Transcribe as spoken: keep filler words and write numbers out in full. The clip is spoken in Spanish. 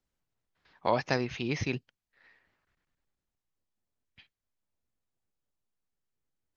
Oh, está difícil.